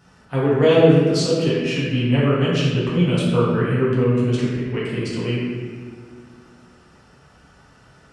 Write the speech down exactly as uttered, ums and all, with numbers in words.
"I would rather that the subject should be never mentioned between us, Parker," interposed Mister Pickwick hastily.